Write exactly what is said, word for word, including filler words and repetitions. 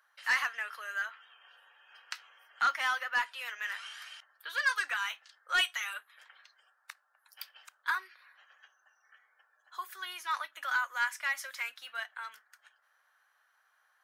I have no clue, though. Okay, I'll get back to you in a minute. There's another guy, right there. Um, hopefully he's not like the last guy, so tanky, but, um...